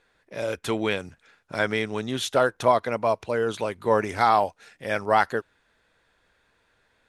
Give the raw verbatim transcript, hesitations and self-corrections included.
uh, to win. I mean, when you start talking about players like Gordie Howe and Rocket